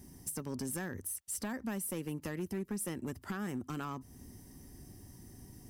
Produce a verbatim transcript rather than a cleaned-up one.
Desserts. Start by saving thirty-three percent with Prime on all